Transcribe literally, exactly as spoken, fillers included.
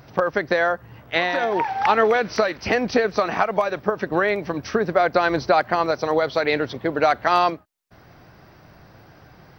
Perfect there. And so on our website, ten tips on how to buy the perfect ring from truth about diamonds dot com. That's on our website, anderson cooper dot com.